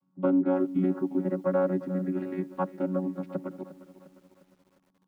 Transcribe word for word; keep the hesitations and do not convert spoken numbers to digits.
ബംഗാളിലേക്ക് കുതിരപ്പട റെജിമെന്റുകളിലെ പത്തെണ്ണവും നഷ്ടപ്പെട്ടു.